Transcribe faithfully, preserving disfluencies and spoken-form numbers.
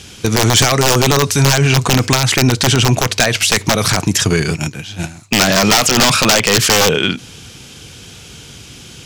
We zouden wel willen dat het in huizen zou kunnen plaatsvinden tussen zo'n korte tijdsbestek, maar dat gaat niet gebeuren. Dus, uh... Nou ja, laten we dan gelijk even